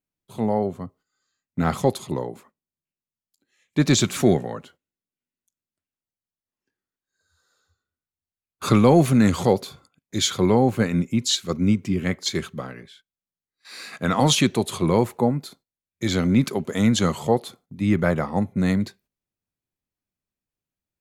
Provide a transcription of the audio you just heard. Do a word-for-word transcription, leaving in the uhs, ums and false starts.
geloven, naar God geloven. Dit is het voorwoord. Geloven in God is geloven in iets wat niet direct zichtbaar is. En als je tot geloof komt, is er niet opeens een God die je bij de hand neemt